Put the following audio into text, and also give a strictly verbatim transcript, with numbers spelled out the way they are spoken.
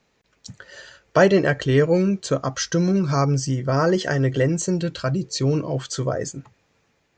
Bei den Erklärungen zur Abstimmung haben Sie wahrlich eine glänzende Tradition aufzuweisen.